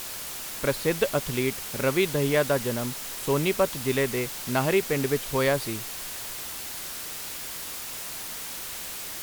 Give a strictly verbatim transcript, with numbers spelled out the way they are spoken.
ਪ੍ਰਸਿੱਧ ਅਥਲੀਟ ਰਵੀ ਦਹੀਆ ਦਾ ਜਨਮ ਸੋਨੀਪਤ ਜ਼ਿਲ੍ਹੇ ਦੇ ਨਾਹਰੀ ਪਿੰਡ ਵਿੱਚ ਹੋਇਆ ਸੀ।